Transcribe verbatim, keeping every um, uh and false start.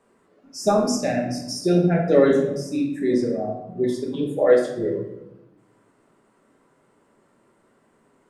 Some stands still have the original seed trees around which the new forest grew.